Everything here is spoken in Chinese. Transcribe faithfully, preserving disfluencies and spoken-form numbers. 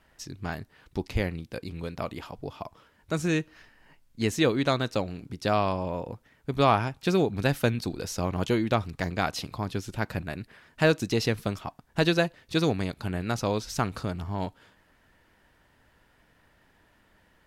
是蛮不 care 你的英文到底好不好，但是也是有遇到那种比较我也不知道啊，就是我们在分组的时候，然后就遇到很尴尬的情况，就是他可能他就直接先分好，他就在就是我们有可能那时候上课，然后